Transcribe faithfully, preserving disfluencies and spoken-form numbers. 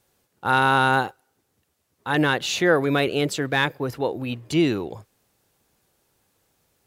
Uh, I'm not sure. We might answer back with what we do.